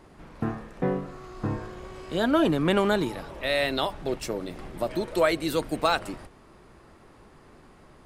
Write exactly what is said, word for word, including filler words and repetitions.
E a noi nemmeno una lira. Eh no, boccioni. Va tutto ai disoccupati.